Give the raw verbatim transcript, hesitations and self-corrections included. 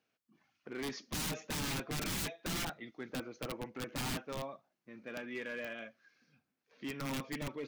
Risposta corretta, il quintetto è stato completato, niente da dire, fino, fino a questo